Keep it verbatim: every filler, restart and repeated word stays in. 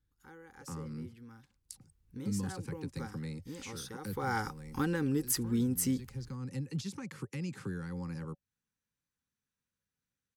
Um, most effective thing for me. Sure. Music has gone, and just my any career I want to ever